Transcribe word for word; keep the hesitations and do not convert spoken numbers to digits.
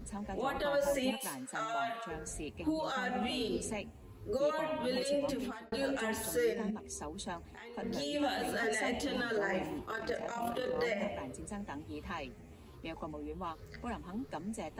whatever sins are, who are we, God willing to forgive our sin and give us an eternal life after death.